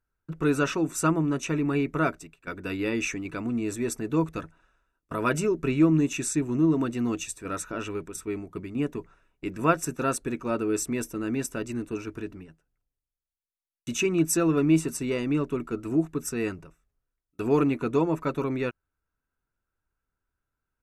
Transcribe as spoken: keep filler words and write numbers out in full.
Это произошел в самом начале моей практики, когда я, еще никому неизвестный доктор, проводил приемные часы в унылом одиночестве, расхаживая по своему кабинету и двадцать раз перекладывая с места на место один и тот же предмет. В течение целого месяца я имел только двух пациентов. Дворника дома, в котором я